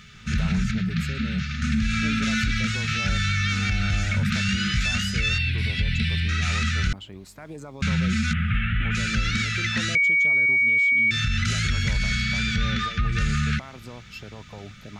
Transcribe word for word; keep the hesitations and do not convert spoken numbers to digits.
Udało się medycyny, no i z racji tego, że e, ostatnimi czasy dużo rzeczy pozmieniało się w naszej ustawie zawodowej, możemy nie tylko leczyć, ale również i diagnozować. Także zajmujemy się bardzo szeroką tematyką.